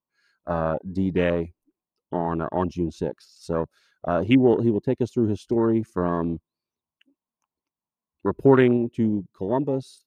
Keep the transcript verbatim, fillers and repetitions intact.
uh, D-Day on uh, on June sixth. So uh, he will he will take us through his story from reporting to Columbus